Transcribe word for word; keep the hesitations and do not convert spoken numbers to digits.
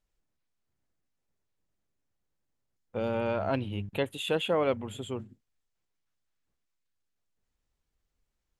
آه انهي كارت الشاشة ولا البروسيسور؟